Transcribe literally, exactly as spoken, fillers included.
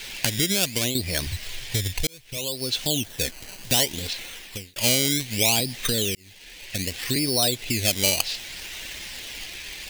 I did not blame him, for the poor fellow was homesick, doubtless, for his own wide prairies and the free life he had lost.